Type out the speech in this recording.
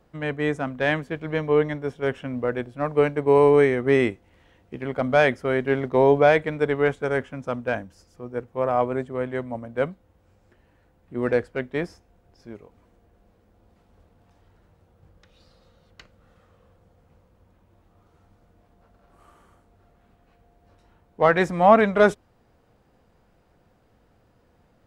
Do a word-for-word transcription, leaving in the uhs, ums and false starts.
maybe sometimes it will be moving in this direction, but it is not going to go away, it will come back. So, it will go back in the reverse direction sometimes. So, therefore, average value of momentum you would expect is zero. What is more interesting